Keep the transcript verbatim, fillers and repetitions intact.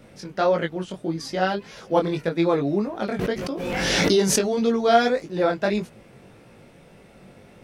presentado recurso judicial o administrativo alguno al respecto. Y en segundo lugar, levantar información